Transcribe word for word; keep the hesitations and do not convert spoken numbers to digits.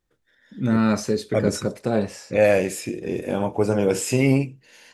Nossa, os Sabe pecados assim? capitais? É, esse, é uma coisa meio assim.